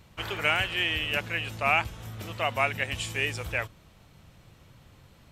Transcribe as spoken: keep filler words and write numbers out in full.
muito grande e acreditar no trabalho que a gente fez até agora.